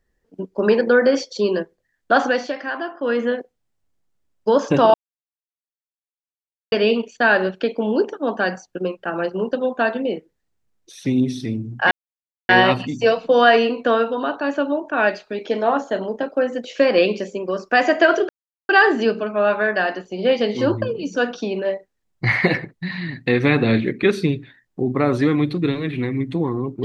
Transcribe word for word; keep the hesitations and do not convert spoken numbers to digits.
Comida nordestina. Nossa, mas tinha cada coisa gostosa, diferente, sabe? Eu fiquei com muita vontade de experimentar, mas muita vontade mesmo. Sim, sim. Eu acho E que se eu for aí, então eu vou matar essa vontade, porque, nossa, é muita coisa diferente, assim, gosto. Parece até outro Brasil, pra falar a verdade, assim. Gente, a gente não tem uhum. isso aqui, né? É verdade. É porque assim, o Brasil é muito grande, né? Muito amplo.